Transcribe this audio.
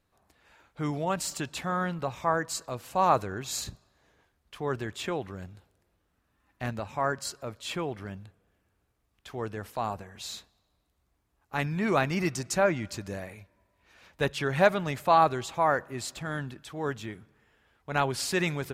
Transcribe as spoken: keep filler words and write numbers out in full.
who wants to turn the hearts of fathers toward their children and the hearts of children toward their fathers. I knew I needed to tell you today that your Heavenly Father's heart is turned towards you. When I was sitting with